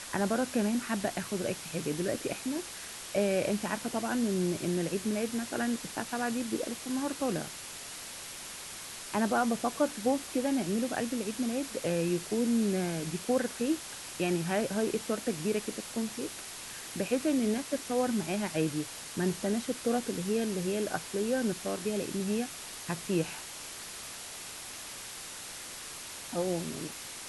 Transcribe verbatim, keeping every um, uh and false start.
أنا برّه كمان حابة آخُد رأيِك في حاجة، دلوقتي إحنا آآ أنتِ عارفة طبعًا إن إن العيد ميلاد مثلًا الساعة سبعة دي بيبقى لسه النهار طالع. أنا بقى بافكّر في post كده نعمله في قلب العيد ميلاد آآ يكون ديكور fake يعني هي هيئة تورتة كبيرة كده تكون fake بحيث إن الناس تتصوّر معاها عادي، ما نستناش التورت اللي هي اللي هي الأصلية نتصوّر بيها لإن هي هتسيح. آه يعني